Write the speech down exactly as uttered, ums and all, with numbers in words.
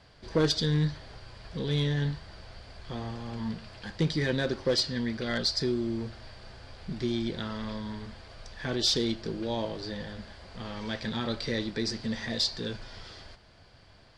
question, Lynn. Um, I think you had another question in regards to the um, how to shade the walls in. Uh, like in AutoCAD, you basically can hatch the